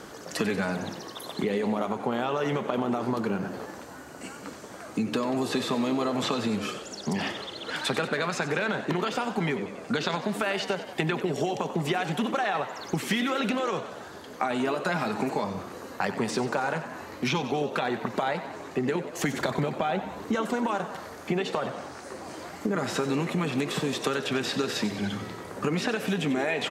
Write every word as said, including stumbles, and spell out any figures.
Tô ligado. E aí eu morava com ela e meu pai mandava uma grana. Então você e sua mãe moravam sozinhos? É. Só que ela pegava essa grana e não gastava comigo. Gastava com festa, entendeu? Com roupa, com viagem, tudo pra ela. O filho ela ignorou. Aí ela tá errada, concordo. Aí conheceu um cara, jogou o Caio pro pai, entendeu? Fui ficar com meu pai e ela foi embora. Fim da história. Engraçado, eu nunca imaginei que sua história tivesse sido assim, cara. Pra mim você era filho de médico.